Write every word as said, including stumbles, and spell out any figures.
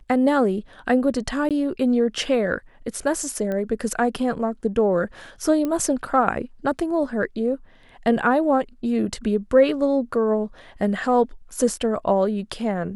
And Nellie, I'm going to tie you in your chair. It's necessary because I can't lock the door, so you mustn't cry. Nothing will hurt you. And I want you to be a brave little girl and help sister all you can.